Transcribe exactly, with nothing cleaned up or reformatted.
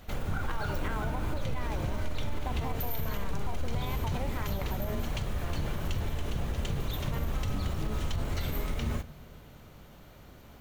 เอาไม่เอาก็พูดไม่ได้แต่พอโตมาพอคุณแม่เขาก็ได้ทานหนูเขาเลย